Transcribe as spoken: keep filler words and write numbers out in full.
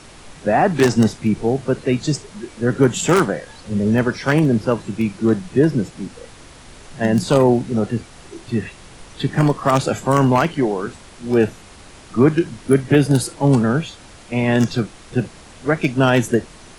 bad business people, but they just, they're good surveyors, and they never train themselves to be good business people. And so, you know, to, to, to come across a firm like yours with good, good business owners, and to, to recognize that